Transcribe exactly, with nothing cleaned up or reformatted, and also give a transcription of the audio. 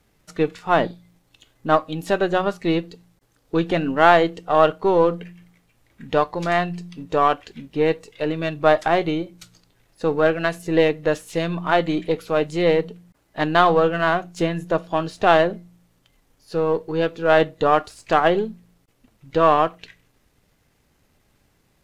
script file. Now inside the JavaScript we can write our code document dot get element by I D. So we're gonna select the same I D X Y Z, and now we're gonna change the font style. So we have to write dot style dot